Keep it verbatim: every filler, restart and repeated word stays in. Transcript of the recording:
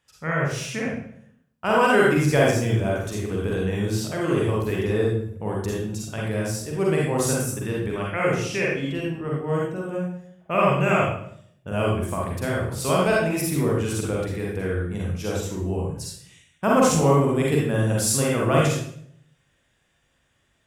Oh, shit. I wonder if these guys knew that particular bit of news. I really hope they did, or didn't, I guess. It would make more sense if they did be like, oh shit, you didn't report them? Oh no. And that would be fucking terrible. So I bet these two are just about to get their, you know, just rewards. How much more would wicked men have slain a righteous...